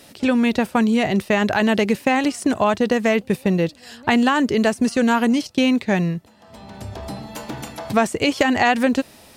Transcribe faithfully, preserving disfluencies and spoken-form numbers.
Kilometer von hier entfernt einer der gefährlichsten Orte der Welt befindet. Ein Land, in das Missionare nicht gehen können. Was ich an Adventist